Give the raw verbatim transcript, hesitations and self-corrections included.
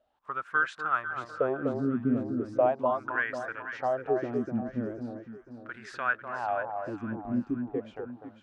For the first time, he saw over again the sidelong grace that had charmed his eyes in Paris, but he saw it now as an painted picture.